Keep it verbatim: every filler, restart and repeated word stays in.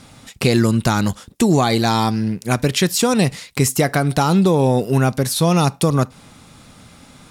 che è lontano. Tu hai la, la percezione che stia cantando una persona attorno a